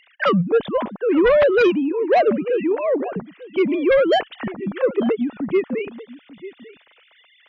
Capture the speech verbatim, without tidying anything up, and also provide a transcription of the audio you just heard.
You're a lady, you'd rather because you are one. Give me your left hand and you'll commit you forgive me.